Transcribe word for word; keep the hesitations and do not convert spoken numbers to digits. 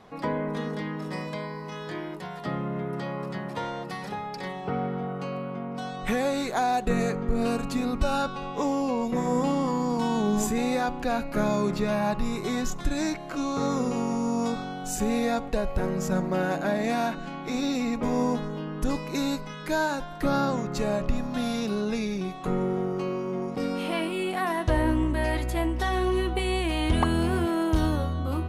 Hei adek berjilbab ungu, siapkah kau jadi istriku? Siap datang sama ayah ibu, untuk ikat kau jadi milikku. Hei abang bercentang biru,